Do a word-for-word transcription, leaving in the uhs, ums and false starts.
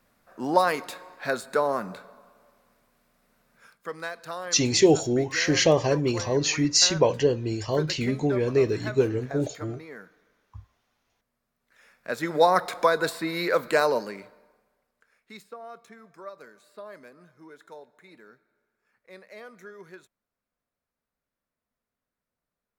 Light has dawned. 锦绣湖是上海闵行区七宝镇闵行体育公园内的一个人工湖。As he walked by the Sea of Galilee, he saw two brothers, Simon, who is called Peter, and Andrew his